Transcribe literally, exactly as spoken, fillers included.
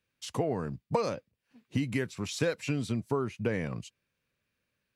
scoring, but he gets receptions and first downs.